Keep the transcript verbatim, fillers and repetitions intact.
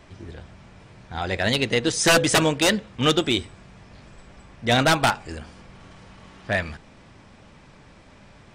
Gitu. Nah, oleh karenanya kita itu sebisa mungkin menutupi, jangan tampak. Gitu. Faham?